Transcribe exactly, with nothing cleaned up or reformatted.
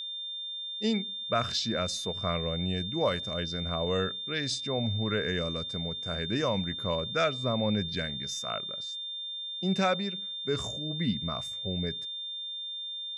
این بخشی از سخنرانی دوایت آیزنهاور، رئیس جمهور ایالات متحده آمریکا در زمان جنگ سرد است. این تعبیر به خوبی مفهوم